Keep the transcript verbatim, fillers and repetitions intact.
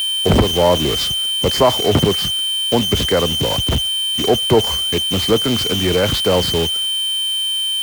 of verwaarloos, wat slagoffers onbeskermd laat. Die optog het mislukkings in die regstelsel